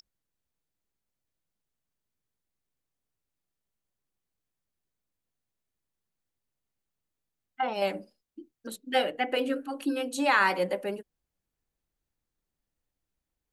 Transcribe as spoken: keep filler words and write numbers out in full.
É, acho que de- depende um pouquinho de área, depende